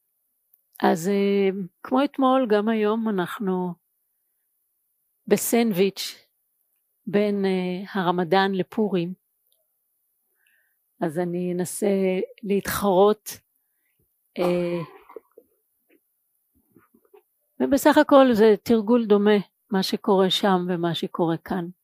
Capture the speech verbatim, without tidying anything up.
אז כמו אתמול, גם היום אנחנו בסנדוויץ' בין הרמדאן לפורים. אז אני אנסה להתחרות, ובסך הכל זה תרגול דומה, מה שקורה שם ומה שקורה כאן.